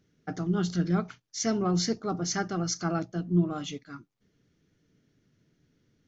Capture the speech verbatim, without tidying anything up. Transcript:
El nostre lloc sembla el segle passat a l'escala tecnològica.